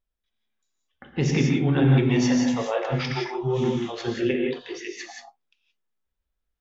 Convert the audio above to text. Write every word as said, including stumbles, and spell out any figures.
Es gibt unangemessene Verwaltungsstrukturen und personelle Unterbesetzung.